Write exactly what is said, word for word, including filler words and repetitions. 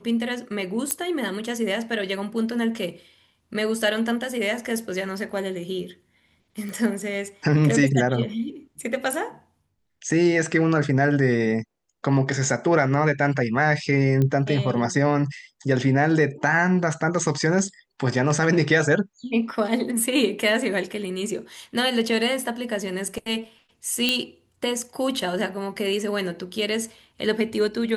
Pinterest me gusta y me da muchas ideas, pero llega un punto en el que me gustaron tantas ideas que después ya no sé cuál elegir. Entonces, creo que Sí, claro. también, ¿sí te pasa? Sí, es que uno al final de como que se satura, ¿no? De tanta imagen, tanta Eh, información y al final de tantas, tantas opciones, pues ya no saben ni qué hacer. Igual, sí, quedas igual que el inicio. No, lo chévere de esta aplicación es que sí te escucha, o sea, como que dice, bueno, tú quieres, el objetivo tuyo